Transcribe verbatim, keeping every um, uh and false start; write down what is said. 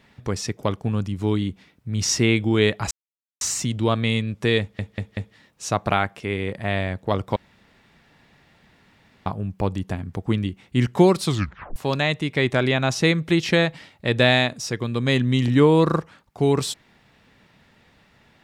Poi se qualcuno di voi mi segue assiduamente eh, saprà che è qualcosa un po' di tempo. Quindi il corso su fonetica italiana semplice, ed è secondo me il miglior corso